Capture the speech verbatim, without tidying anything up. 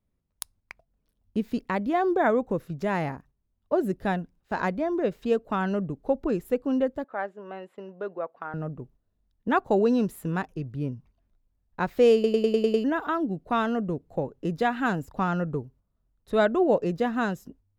Ifi adeɛmber a rokɔ figyae a, odzi kan, fa adeɛmber fie kwan no do kɔpue Secunda Takrazimensing bagua kwan no do, na kɔ w'enyim sema ebien. Afei, na angu kwan no do kɔ Agya Hans kwan no do. Toa do wɔ Agya Hans